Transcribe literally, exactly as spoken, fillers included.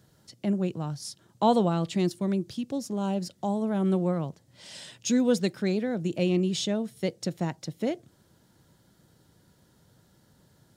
and weight loss, all the while transforming people's lives all around the world. Drew was the creator of the A and E show Fit to Fat to Fit,